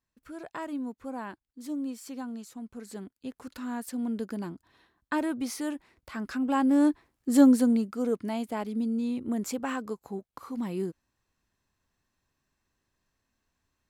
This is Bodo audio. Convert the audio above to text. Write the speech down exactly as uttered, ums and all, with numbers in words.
बेफोर आरिमुफोरा जोंनि सिगांनि समफोरजों एखुथा सोमोन्दो गोनां आरो बिसोर थांखांब्लानो जों जोंनि गोरोबनाय जारिमिननि मोनसे बाहागोखौ खोमायो।